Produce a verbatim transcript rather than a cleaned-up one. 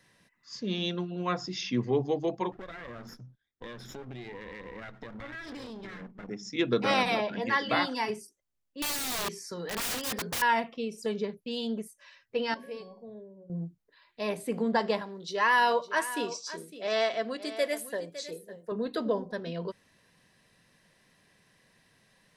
Sim, não, não assisti. Vou, vou, vou procurar essa. É sobre é, é a É na temática linha. é, parecida da, da É, é na Franquia Dark? linha. is- Isso, é na linha do Dark, Stranger Things, tem a ver com é, Segunda Guerra Mundial. Assiste, é, é muito interessante. Foi muito bom também. Eu